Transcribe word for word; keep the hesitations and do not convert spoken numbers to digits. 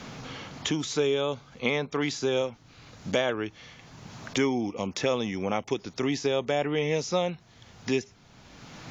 two cell and three cell battery. Dude, I'm telling you, when I put the three cell battery in here, son, this